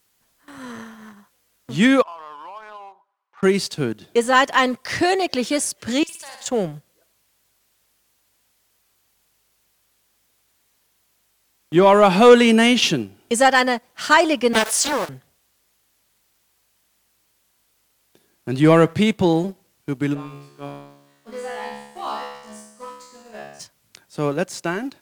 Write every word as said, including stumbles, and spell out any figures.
You are a royal priesthood. Ihr seid ein königliches Priestertum. You are a holy nation. Ihr seid eine heilige Nation. And you are a people who belong to God. Und ihr seid ein Volk, das Gott gehört. So let's stand.